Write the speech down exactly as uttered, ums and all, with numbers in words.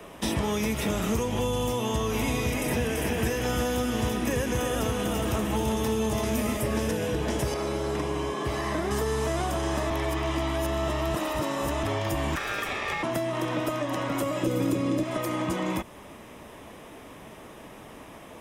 چشمای کهربایی دلم دلم هوایی